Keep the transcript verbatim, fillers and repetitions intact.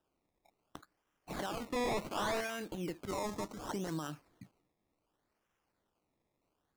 Salto of iron in the floors of the cinema.